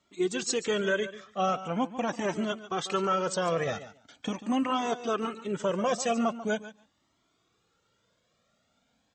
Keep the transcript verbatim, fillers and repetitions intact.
Ejir çekenleri aklamak prosesini başlamaga çağırýar. Türkmen raýatlarynyň informasiýa almak we